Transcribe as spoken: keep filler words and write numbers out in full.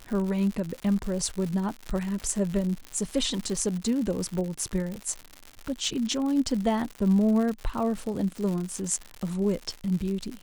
Her rank of empress would not perhaps have been sufficient to subdue those bold spirits, but she joined to that the more powerful influences of wit and beauty.